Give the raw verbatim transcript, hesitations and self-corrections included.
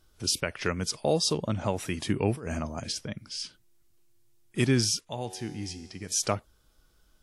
the spectrum, it's also unhealthy to overanalyze things. It is all too easy to get stuck